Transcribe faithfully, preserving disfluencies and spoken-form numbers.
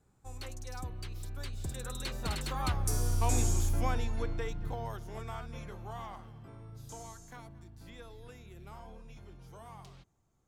Make it out these streets, shit, at least I try. Homies was funny with they cars when I need a ride. So I copped the G L E and I don't even drive.